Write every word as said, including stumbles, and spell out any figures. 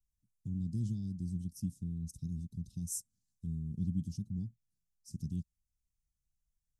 on a déjà des objectifs euh, stratégiques qu'on trace euh, au début de chaque mois, c'est-à-dire